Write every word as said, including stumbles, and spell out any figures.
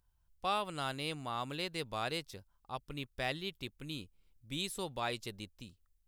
भावना ने मामले दे बारे च अपनी पैह्‌ली टिप्पणी बीह् सौ बाई च दित्ती।